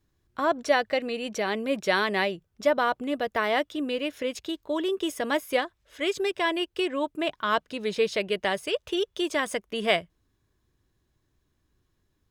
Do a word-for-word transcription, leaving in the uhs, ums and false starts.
अब जाकर मेरी जान में जान आई जब आपने बताया कि मेरे फ्रिज की कूलिंग की समस्या फ्रिज मैकेनिक के रूप में आपकी विशेषज्ञता से ठीक की जा सकती है।